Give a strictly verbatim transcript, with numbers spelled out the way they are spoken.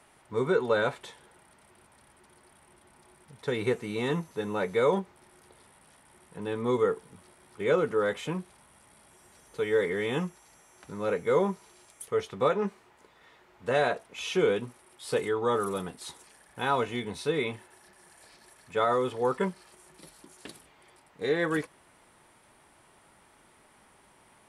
Move it left until you hit the end, then let go, and then move it the other direction until you're at your end, then let it go, push the button. That should set your rudder limits. Now, as you can see, gyro is working. Every